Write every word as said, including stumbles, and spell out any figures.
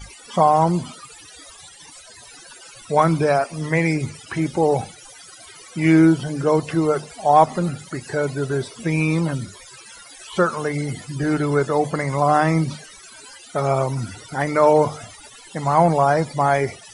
Psalms, one that many people use and go to it often because of this theme, and certainly due to its opening lines. Um, I know in my own life, my